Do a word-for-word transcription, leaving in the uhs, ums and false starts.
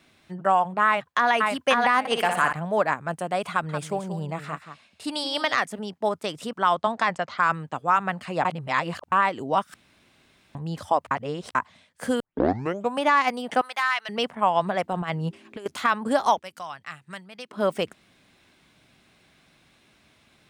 รองได้อะไรที่เป็นด้านเอกสารทั้งหมดอ่ะมันจะได้ทำในช่วงนี้นะคะทีนี้มันอาจจะมีโปรเจกต์ที่เราต้องการจะทำแต่ว่ามันขยับไปไม่ได้หรือว่ามีขอบได้ค่ะคือมันก็ไม่ได้อันนี้ก็ไม่ได้มันไม่พร้อมอะไรประมาณนี้หรือทำเพื่อออกไปก่อนอ่ะมันไม่ได้เพอร์เฟค